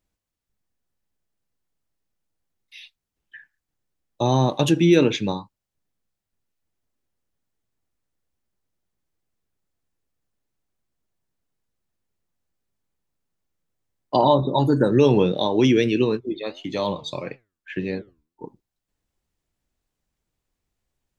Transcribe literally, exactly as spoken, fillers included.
啊啊，这毕业了是吗？哦哦哦，在等论文啊，我以为你论文就已经要提交了，sorry，时间过了。